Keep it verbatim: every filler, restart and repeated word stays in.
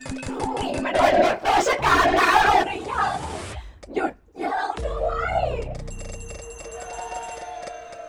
นี่มันวันหยุดราชการแล้วหรือยังหยุดยาวด้วย